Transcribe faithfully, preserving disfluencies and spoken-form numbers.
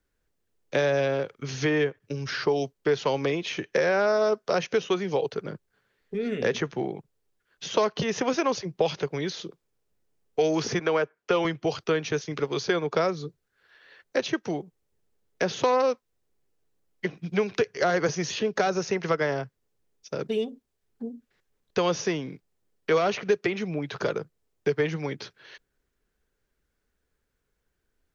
é, ver um show pessoalmente é as pessoas em volta, né? Hum. É tipo... Só que se você não se importa com isso, ou se não é tão importante assim pra você, no caso, é tipo... É só... Não tem, assim, assistir em casa sempre vai ganhar, sabe? Sim. Então, assim, eu acho que depende muito, cara. Depende muito.